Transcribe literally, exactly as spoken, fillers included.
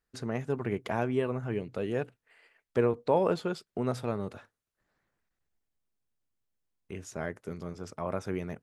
semestre porque cada viernes había un taller, pero todo eso es una sola nota. Exacto, entonces ahora se viene